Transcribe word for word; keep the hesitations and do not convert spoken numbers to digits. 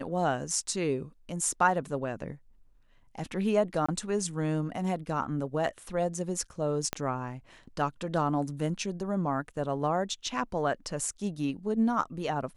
It was, too, in spite of the weather. After he had gone to his room and had gotten the wet threads of his clothes dry, Doctor Donald ventured the remark that a large chapel at Tuskegee would not be out of